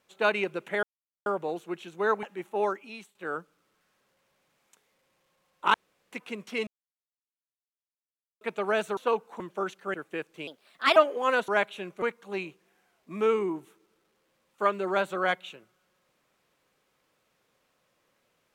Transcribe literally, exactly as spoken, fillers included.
study of the parables, which is where we went before Easter. I like to continue to look at the resurrection so from First Corinthians fifteen. I don't want us to quickly move from the resurrection.